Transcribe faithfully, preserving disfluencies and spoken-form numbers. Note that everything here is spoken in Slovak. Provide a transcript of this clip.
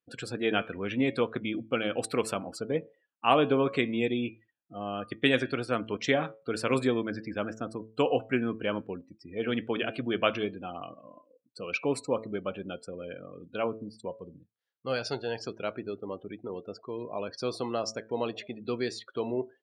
to, čo sa deje na trhu. Že nie je to akoby úplne ostrov sám o sebe, ale do veľkej miery uh, tie peniaze, ktoré sa tam točia, ktoré sa rozdielujú medzi tých zamestnancov, to ovplyvňujú priamo politici. Hej, že oni povedia, aký bude budžet na celé školstvo, aký bude budžet na celé zdravotníctvo a podobne. No ja som ťa nechcel trápiť touto maturitnou otázkou, ale chcel som nás tak pomaličky doviesť k tomu,